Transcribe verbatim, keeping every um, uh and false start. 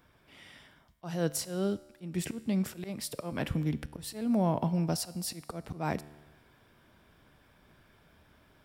og havde taget en beslutning for længst om, at hun ville begå selvmord, og hun var sådan set godt på vej.